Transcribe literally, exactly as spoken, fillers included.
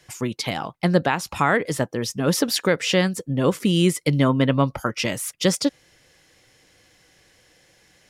retail. And the best part is that there's no subscriptions, no fees, and no minimum purchase. Just to